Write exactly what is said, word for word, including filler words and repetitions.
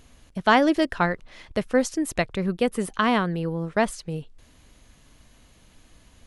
If I leave the cart, the first inspector who gets his eye on me will arrest me.